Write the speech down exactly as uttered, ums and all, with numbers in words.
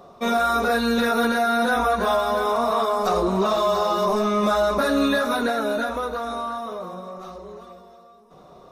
بلغنا رمضان اللهم بلغنا رمضان